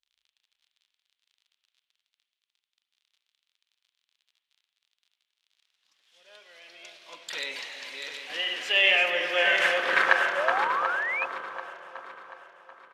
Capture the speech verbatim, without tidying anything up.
Whatever, I mean. Okay. Yeah. I didn't say I was wearing